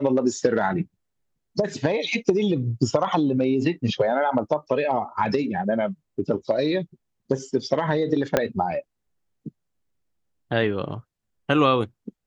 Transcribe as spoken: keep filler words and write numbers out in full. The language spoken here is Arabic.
الله بالسر عليه. بس فهي الحته دي اللي بصراحه اللي ميزتني شويه، يعني انا عملتها بطريقه عاديه، يعني انا بتلقائيه، بس بصراحه هي دي اللي فرقت معايا. ايوه، حلو قوي.